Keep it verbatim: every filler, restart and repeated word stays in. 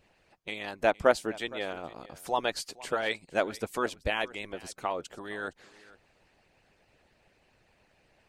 And that Press Virginia uh, flummoxed Trey. That was the first bad game of his college career.